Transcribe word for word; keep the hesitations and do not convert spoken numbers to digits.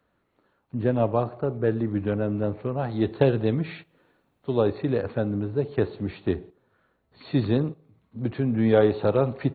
Cenab-ı Hak da belli bir dönemden sonra yeter demiş, dolayısıyla Efendimiz de kesmişti. Sizin bütün dünyayı saran fitne